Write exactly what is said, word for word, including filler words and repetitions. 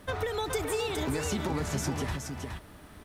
Simplement te dire. Merci pour votre soutien. soutien.